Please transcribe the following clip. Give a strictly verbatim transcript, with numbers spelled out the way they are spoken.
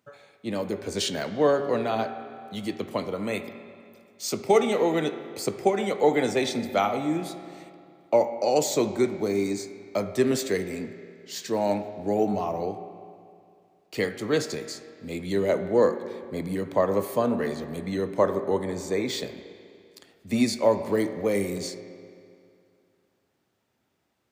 you know, their position at work or not. You get the point that I'm making. Supporting your organ- supporting your organization's values are also good ways of demonstrating strong role model characteristics. Maybe you're at work. Maybe you're part of a fundraiser. Maybe you're a part of an organization. These are great ways